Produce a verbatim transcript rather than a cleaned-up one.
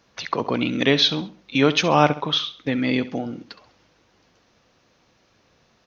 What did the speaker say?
Pórtico con ingreso y ocho arcos de medio punto.